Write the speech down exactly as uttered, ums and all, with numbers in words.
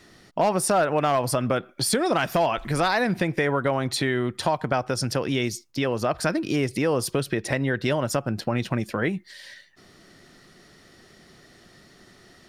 all of a sudden, well, not all of a sudden, but sooner than I thought, because I didn't think they were going to talk about this until E A's deal is up. Because I think E A's deal is supposed to be a ten-year deal, and it's up in twenty twenty-three.